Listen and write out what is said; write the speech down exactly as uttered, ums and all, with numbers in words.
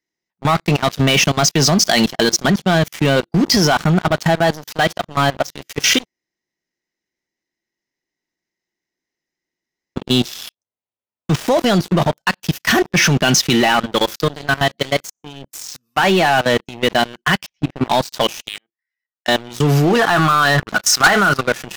Marketing Automation und was wir sonst eigentlich alles. Manchmal für gute Sachen, aber teilweise vielleicht auch mal, was wir für Shit. Ich, bevor wir uns überhaupt aktiv kannten, schon ganz viel lernen durfte und innerhalb der letzten zwei Jahre, die wir dann aktiv im Austausch stehen, ähm, sowohl einmal oder zweimal sogar schon